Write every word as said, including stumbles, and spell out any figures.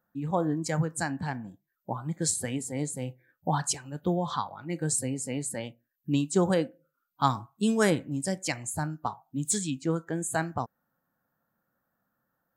以后人家会赞叹你，哇，那个谁谁谁，哇，讲得多好啊，那个谁谁谁，你就会啊，因为你在讲三宝，你自己就会跟三宝